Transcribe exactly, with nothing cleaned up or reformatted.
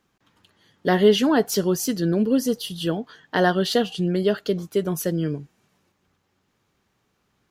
La région attire aussi de nombreux étudiants à la recherche d'une meilleure qualité d'enseignement.